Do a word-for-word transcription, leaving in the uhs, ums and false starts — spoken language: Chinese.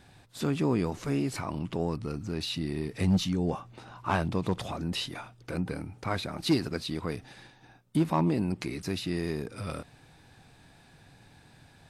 所以就有非常多的这些 N G O 啊，还有很多的团体啊等等，他想借这个机会，一方面给这些呃